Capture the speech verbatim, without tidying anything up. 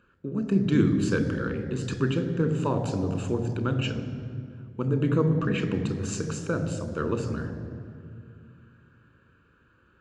"What they do," said Barry, "is to project their thoughts into the fourth dimension, when they become appreciable to the sixth sense of their listener."